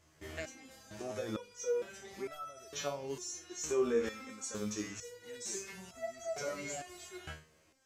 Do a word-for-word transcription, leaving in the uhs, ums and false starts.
all day long. So we now know that Charles is still living in the seventies. Yes.